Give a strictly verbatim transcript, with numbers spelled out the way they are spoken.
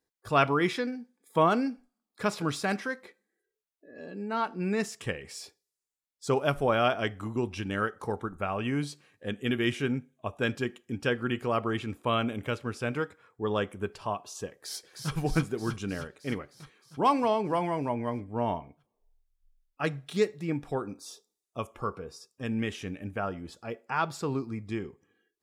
Collaboration? Fun? Customer-centric? Uh, not in this case. So F Y I, I Googled generic corporate values, and innovation, authentic, integrity, collaboration, fun, and customer-centric were like the top six of ones that were generic. Anyway, wrong, wrong, wrong, wrong, wrong, wrong, wrong. I get the importance of purpose and mission and values. I absolutely do.